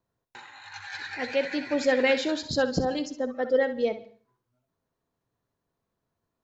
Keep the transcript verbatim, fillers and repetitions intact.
Aquest tipus de greixos són sòlids a temperatura ambient.